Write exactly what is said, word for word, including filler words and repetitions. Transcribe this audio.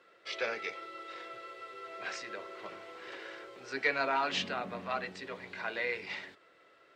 Stärke. Lass sie doch kommen. Unser Generalstab erwartet sie doch in Calais.